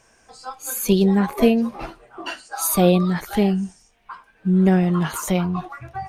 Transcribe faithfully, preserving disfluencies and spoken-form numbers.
See nothing, say nothing, know nothing.